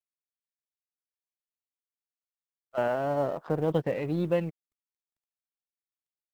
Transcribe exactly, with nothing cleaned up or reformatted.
فآخر رياضة تقريبا